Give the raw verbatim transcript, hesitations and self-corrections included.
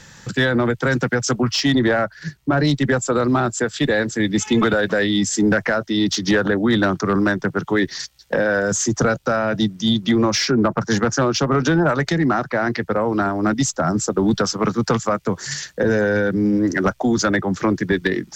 alle nove e trenta piazza Pulcini, via Mariti, piazza Dalmazia a Firenze, li distingue dai, dai sindacati C G I L Will naturalmente, per cui eh, si tratta di, di, di uno, una partecipazione allo sciopero generale che rimarca anche però una, una distanza dovuta soprattutto al fatto eh, l'accusa nei confronti dei, dei